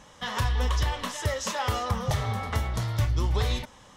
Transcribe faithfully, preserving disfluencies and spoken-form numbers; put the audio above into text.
Have a jam session. The way